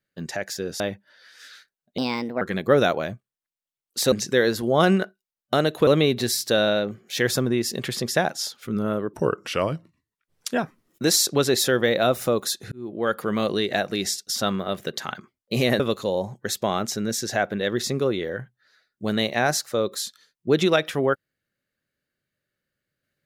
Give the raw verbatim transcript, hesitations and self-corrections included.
in Texas, and we're going to grow that way. So there is one unequivocal. Let me just uh, share some of these interesting stats from the report, shall I? Yeah. This was a survey of folks who work remotely at least some of the time. And unequivocal response, and this has happened every single year, when they ask folks, would you like to work